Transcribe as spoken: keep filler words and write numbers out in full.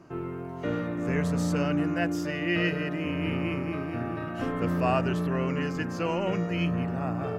There's a son in that city. The Father's throne is its only light.